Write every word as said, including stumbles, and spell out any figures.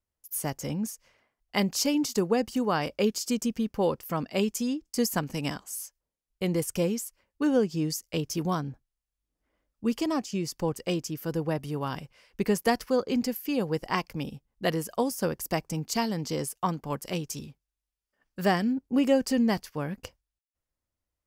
Settings, and change the Web U I H T T P port from eighty to something else. In this case, we will use eighty-one. We cannot use port eighty for the Web U I because that will interfere with Acme, that is also expecting challenges on port eighty. Then we go to Network,